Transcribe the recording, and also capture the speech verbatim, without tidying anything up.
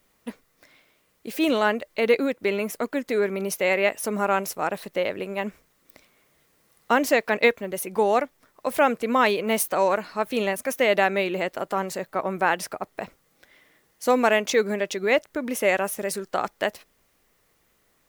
I Finland är det utbildnings- och kulturministeriet som har ansvaret för tävlingen. Ansökan öppnades igår och fram till maj nästa år har finländska städer möjlighet att ansöka om värdskapet. Sommaren tjugohundratjugoett publiceras resultatet.